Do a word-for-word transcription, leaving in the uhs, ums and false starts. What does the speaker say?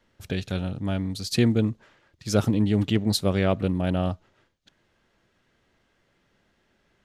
auf der ich da in meinem System bin, die Sachen in die Umgebungsvariablen meiner